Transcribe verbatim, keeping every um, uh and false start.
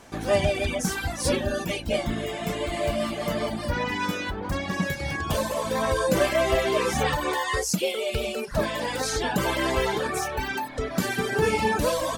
Place to begin. Always asking questions. We're